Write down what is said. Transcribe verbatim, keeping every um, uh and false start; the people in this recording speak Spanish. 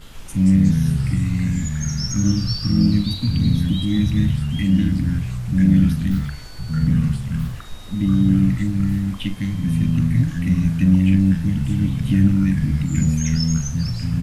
es que los problemas con todo esto puedes ver en el Google Street. Vi una chica asiática que tenía un cuarto lleno de fotos